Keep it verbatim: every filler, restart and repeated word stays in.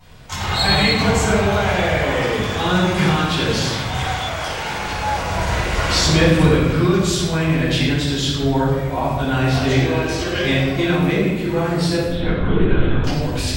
And he puts it away. Unconscious. Smith with a good swing and a chance to score off the nice dig. And, you know, maybe Q Ryan said, yeah, really doesn't have homework.